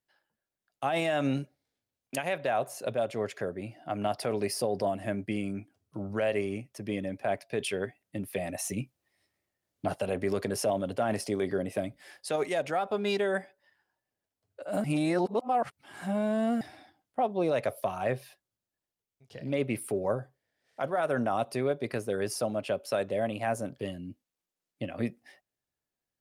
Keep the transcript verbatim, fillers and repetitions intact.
I am. I have doubts about George Kirby. I'm not totally sold on him being ready to be an impact pitcher in fantasy. Not that I'd be looking to sell him in a dynasty league or anything. So yeah, drop a meter. Uh, he uh, probably like a five, okay, maybe four. I'd rather not do it because there is so much upside there, and he hasn't been, you know, he